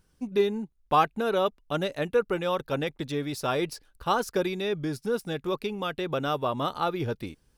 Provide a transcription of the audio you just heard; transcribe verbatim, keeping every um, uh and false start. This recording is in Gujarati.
લિંક્ડઇન, પાર્ટનરઅપ અને એન્ટરપ્રેન્યોર કનેક્ટ જેવી સાઇટ્સ ખાસ કરીને બિઝનેસ નેટવર્કિંગ માટે બનાવવામાં આવી હતી.